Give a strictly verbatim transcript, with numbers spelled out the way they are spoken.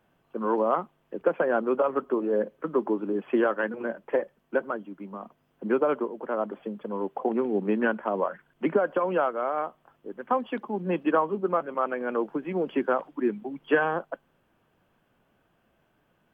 ကျွန်တော်တို့ကသက်ဆိုင်ရာမျိုးသားလွှတ်တော်ရဲ့လွှတ်တော်ကိုယ်စားလှယ်ဆရာခိုင်နှုန်းနဲ့အထက်လက်မှတ်ယူပြီးမှမျိုးသားလွှတ်တော်ဥက္ကဋ္ဌကတဆင့်ကျွန်တော်တို့ခုံရုံးကိုမေးမြန်းထားပါတယ်အဓိကအကြောင်းအရာကtwo thousand eightခုနှစ်ပြည်ထောင်စုသမ္မတမြန်မာနိုင်ငံတော်ဖွဲ့စည်းပုံအခြေခံဥပဒေမူကြမ်း